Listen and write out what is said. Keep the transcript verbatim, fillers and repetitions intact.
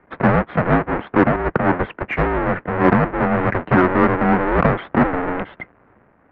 стараться в сторону обеспечения международного регионального мира и стабильности.